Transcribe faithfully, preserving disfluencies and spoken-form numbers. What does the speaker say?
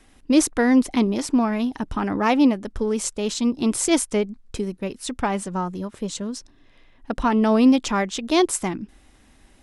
Miss Burns and Miss Morey, upon arriving at the police station, insisted, to the great surprise of all the officials, upon knowing the charge against them.